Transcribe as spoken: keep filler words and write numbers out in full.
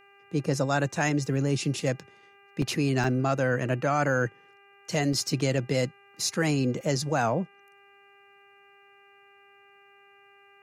because a lot of times the relationship between a mother and a daughter tends to get a bit strained as well.